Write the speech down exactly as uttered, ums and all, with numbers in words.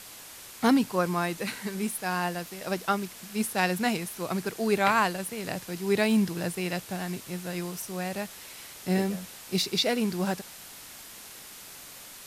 amikor majd visszaáll az élet, vagy amik visszaáll, ez nehéz szó, amikor újra áll az élet, vagy újra indul az élet, talán ez a jó szó erre, és, és elindulhat